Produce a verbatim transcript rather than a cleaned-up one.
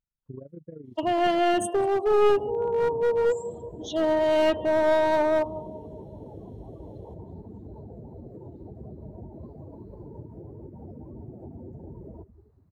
Whoever buries Reste j'ai peur.